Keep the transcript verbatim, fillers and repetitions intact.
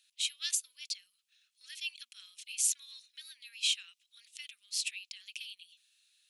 She was a widow, living above a small millinery shop on Federal Street, Allegheny.